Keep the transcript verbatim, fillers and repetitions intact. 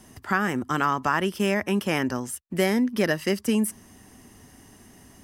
Prime on all body care and candles. Then get a fifteen